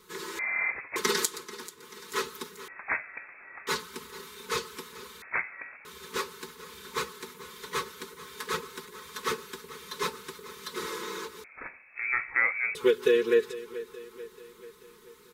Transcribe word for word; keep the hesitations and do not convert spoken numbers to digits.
With the lift.